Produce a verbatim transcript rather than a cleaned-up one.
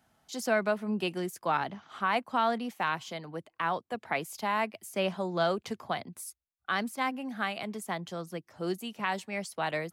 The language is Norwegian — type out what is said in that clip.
Sorbo from Giggly Squad. High quality fashion without the price tag. Say hello to Quince. I'm snagging high-end essentials like cozy cashmere sweaters,